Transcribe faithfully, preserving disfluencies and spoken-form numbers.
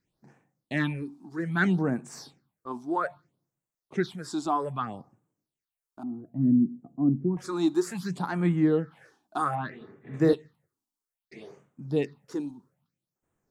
and remembrance of what Christmas is all about. Uh, and unfortunately, this is the time of year uh, that that can